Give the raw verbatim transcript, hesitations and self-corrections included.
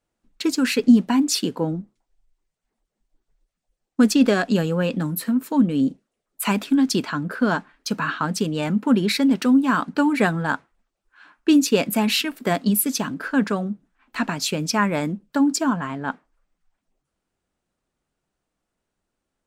这就是一般气功。我记得有一位农村妇女，才听了几堂课，就把好几年不离身的中药都扔了，并且在师父的一次讲课中，她把全家人都叫来了。